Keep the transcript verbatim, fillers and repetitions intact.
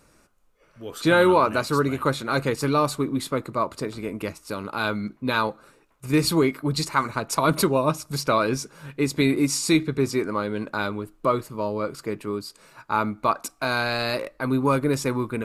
What's Do you know what? That's next, a really mate? good question. Okay, so last week we spoke about potentially getting guests on. Um, now, this week we just haven't had time to ask for starters. It's been it's super busy at the moment um, with both of our work schedules. Um, but uh, and we were going to say we were going